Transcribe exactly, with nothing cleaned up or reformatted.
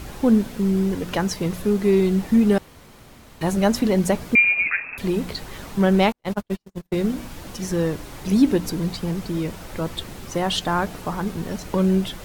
Hunden, mit ganz vielen Vögeln, Hühnern. Da sind ganz viele Insekten gepflegt. Und man merkt einfach durch diesen Film diese Liebe zu den Tieren, die dort sehr stark vorhanden ist. Und